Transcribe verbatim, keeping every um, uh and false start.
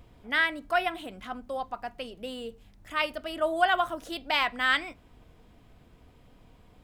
หน้านี้ก็ยังเห็นทำตัวปกติดีใครจะไปรู้แล้วว่าเขาคิดแบบนั้น